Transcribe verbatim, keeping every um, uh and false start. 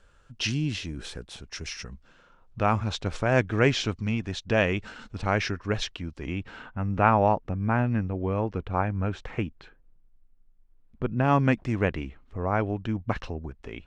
Jesu, said Sir Tristram, thou hast a fair grace of me this day, that I should rescue thee, and thou art the man in the world that I most hate. But now make thee ready, for I will do battle with thee.